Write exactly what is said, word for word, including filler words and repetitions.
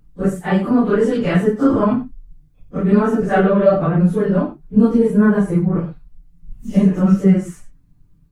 pues ahí como tú eres el que hace todo, porque no vas a empezar luego, luego a pagar un sueldo, no tienes nada seguro. Entonces,